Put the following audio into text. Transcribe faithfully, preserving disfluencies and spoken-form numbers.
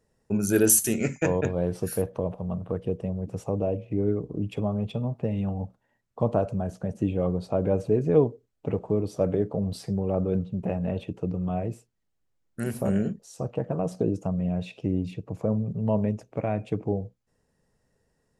vamos dizer assim. Pô, é super top, mano, porque eu tenho muita saudade e eu, ultimamente eu não tenho contato mais com esses jogos, sabe? Às vezes eu procuro saber com um simulador de internet e tudo mais, só, Uhum. só que aquelas coisas também, acho que, tipo, foi um um momento pra, tipo,